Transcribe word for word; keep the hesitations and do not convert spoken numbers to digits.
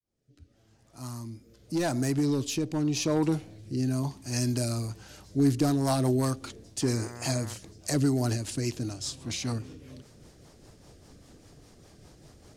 Um, yeah, maybe a little chip on your shoulder, you know, and uh, we've done a lot of work to have everyone have faith in us, for sure.